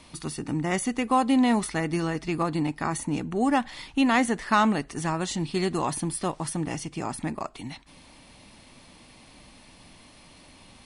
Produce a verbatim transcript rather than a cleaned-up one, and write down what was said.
osamsto sedamdesete. godine, usledila je tri godine kasnije Bura i najzad Hamlet, završen hiljadu osamsto osamdeset osme. godine.